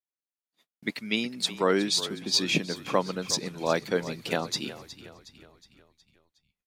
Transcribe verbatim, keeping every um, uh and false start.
McMeans rose to a position of prominence in Lycoming County.